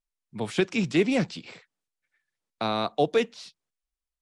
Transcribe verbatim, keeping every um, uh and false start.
vo všetkých deviatich. A opäť